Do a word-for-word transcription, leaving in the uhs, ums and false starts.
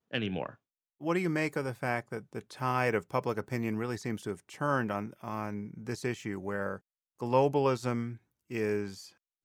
anymore. What do you make of the fact that the tide of public opinion really seems to have turned on, on this issue where globalism is